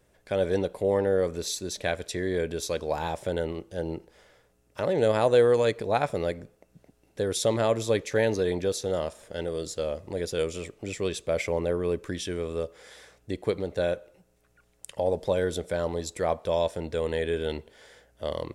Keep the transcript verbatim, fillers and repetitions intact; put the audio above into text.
kind of in the corner of this, this cafeteria, just like laughing. And, and I don't even know how they were like laughing. Like they were somehow just like translating just enough. And it was, uh, like I said, it was just, just really special. And they were really appreciative of the, the equipment that all the players and families dropped off and donated. And, um,